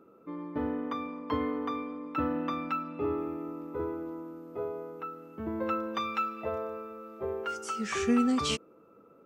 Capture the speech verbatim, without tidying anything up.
В тиши ночи